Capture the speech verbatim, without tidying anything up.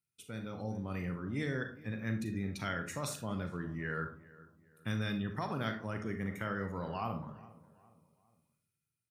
spend all the money every year and empty the entire trust fund every year, and then you're probably not likely going to carry over a lot of money.